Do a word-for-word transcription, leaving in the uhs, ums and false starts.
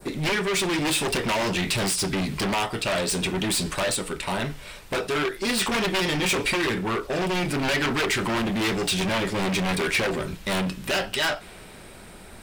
universally useful technology tends to be democratized and to reduce in price over time, but there is going to be an initial period where only the mega rich are going to be able to genetically engineer their children, and that gap